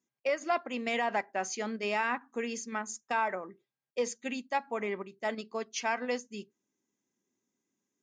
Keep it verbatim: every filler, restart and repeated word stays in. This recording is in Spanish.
Es la primera adaptación de A Christmas Carol escrita por el británico Charles Dickens.